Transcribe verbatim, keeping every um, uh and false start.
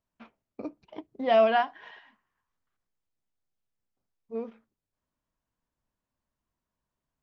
Y ahora, uf,